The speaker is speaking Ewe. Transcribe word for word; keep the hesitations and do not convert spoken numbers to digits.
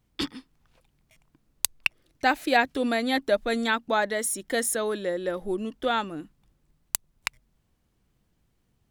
Tafiatome nye teƒe nyakpɔ aɖe si ke sewo le le ho nutoa me.